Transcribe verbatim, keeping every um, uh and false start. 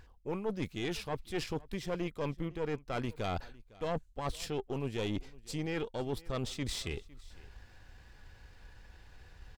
অন্যদিকে সবচেয়ে শক্তিশালী কম্পিউটারের তালিকা টপ পাঁচশো অনুযায়ী চীনের অবস্থান শীর্ষে।